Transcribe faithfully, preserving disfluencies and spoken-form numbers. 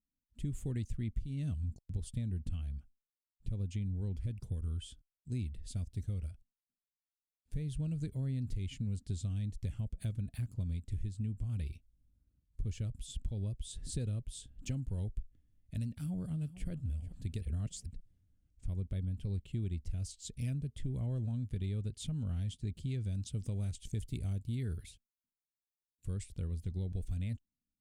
two forty-three p m Global Standard Time. Telegene World Headquarters, Lead, South Dakota. Phase one of the orientation was designed to help Evan acclimate to his new body. Push-ups, pull-ups, sit-ups, jump rope, and an hour on a treadmill to get interested, followed by mental acuity tests and a two-hour-long video that summarized the key events of the last fifty-odd years. First, there was the global financial